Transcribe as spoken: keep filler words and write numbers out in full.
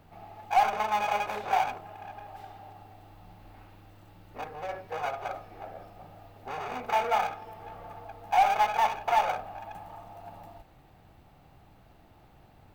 R mengatakan Iblis telah tersihat berikanlah